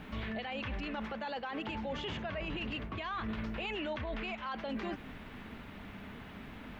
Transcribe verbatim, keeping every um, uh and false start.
NIA की team अब पता लगाने की कोशिश कर रही है कि क्या इन लोगों के आतंकियों